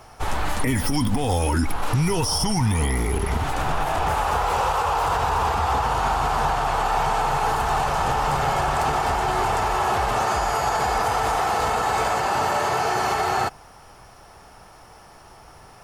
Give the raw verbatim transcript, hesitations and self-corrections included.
El fútbol nos une.